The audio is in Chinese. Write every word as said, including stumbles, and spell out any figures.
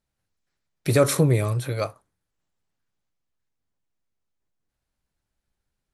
比较出名这个。